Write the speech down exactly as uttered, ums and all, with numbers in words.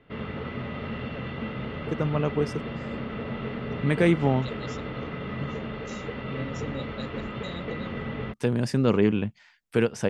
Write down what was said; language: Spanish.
¿Qué tan mala puede ser? Me caí, po. Terminó siendo, terminó siendo efectivamente horrible. Terminó siendo horrible. Pero, ¿sabes